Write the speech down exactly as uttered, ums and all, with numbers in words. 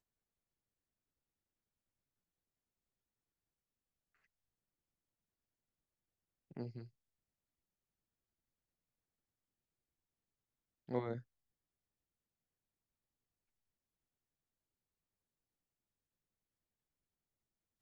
Mhm. Ouais.